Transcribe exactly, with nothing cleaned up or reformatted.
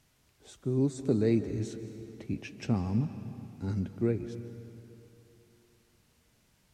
Schools for ladies teach charm and grace.